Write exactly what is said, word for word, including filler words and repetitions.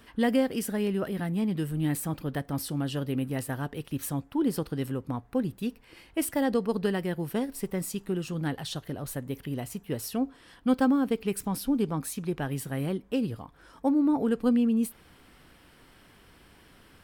La guerre israélo-iranienne est devenue un centre d'attention majeur des médias arabes, éclipsant tous les autres développements politiques. Escalade au bord de la guerre ouverte, c'est ainsi que le journal Al-Sharq al-Awsat décrit la situation, notamment avec l'expansion des banques ciblées par Israël et l'Iran. Au moment où le Premier ministre